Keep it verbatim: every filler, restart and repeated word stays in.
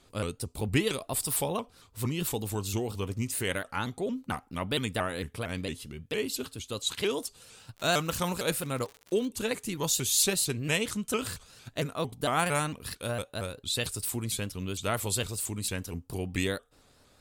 uh, te proberen af te vallen. Of in ieder geval ervoor te zorgen dat ik niet verder aankom. Nou, nou ben ik daar een klein beetje mee bezig, dus dat scheelt. Um, dan gaan we nog even naar de omtrek. Die was dus zesennegentig. En ook daaraan uh, uh, zegt het voedingscentrum, dus daarvan zegt het voedingscentrum, probeer